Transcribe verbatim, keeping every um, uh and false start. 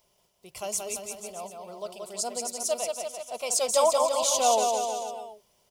because we, we you know, we're looking for something specific. Okay, so don't only show